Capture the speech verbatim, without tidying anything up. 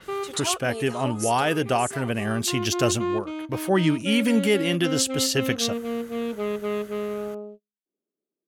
perspective on why the doctrine of inerrancy just doesn't work, before you even get into the specifics of it.